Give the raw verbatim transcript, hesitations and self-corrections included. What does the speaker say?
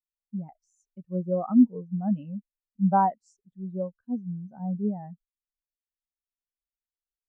Yes, it was your uncle's money, but it was your cousin's idea.